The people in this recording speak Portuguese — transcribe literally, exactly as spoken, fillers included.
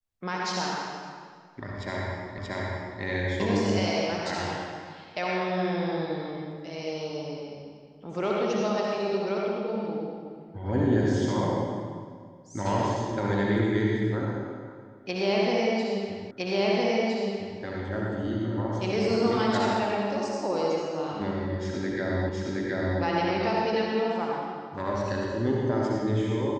Matcha. Matcha, matcha. É, Eu não sei, sou. é, matcha. Ah, É um, é, um broto de bambu, é feito do broto do bambu. olha só. Nossa, Sim. então ele é meio verde, não é? Ele é verde. Ele é verde. Então, já vi. Nossa, vou Eles usam matcha aproveitar. para muitas coisas lá. Nossa, legal, isso é legal. Vale muito a pena provar. Nossa, quero experimentar. Você me deixou